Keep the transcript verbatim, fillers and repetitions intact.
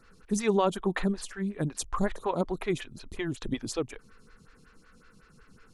Physiological chemistry and its practical applications appears to be the subject.